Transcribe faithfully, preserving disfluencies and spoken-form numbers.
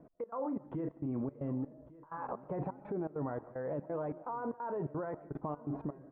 it always gets me when I, like I talk to another marketer and they're like, oh, I'm not a direct response marketer.